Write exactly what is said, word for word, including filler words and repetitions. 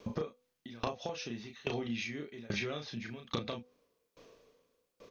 Il rapproche les écrits religieux et la violence du monde contemporain.